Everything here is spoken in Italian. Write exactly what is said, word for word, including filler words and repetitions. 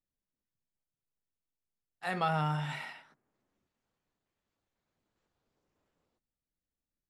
Eh, ma